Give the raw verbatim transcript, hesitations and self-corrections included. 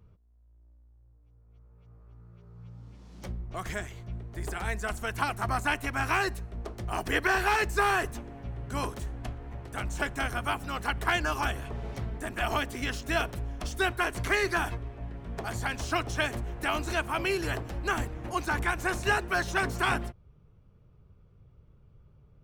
Okay, dieser Einsatz wird hart, aber seid ihr bereit? Ob ihr bereit seid? Gut, dann checkt eure Waffen und habt keine Reue. Denn wer heute hier stirbt, stirbt als Krieger. Als ein Schutzschild, der unsere Familien, nein, unser ganzes Land beschützt hat.